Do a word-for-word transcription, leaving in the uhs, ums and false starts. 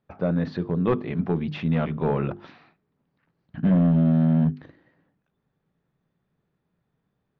nel secondo tempo vicini al gol. Mm.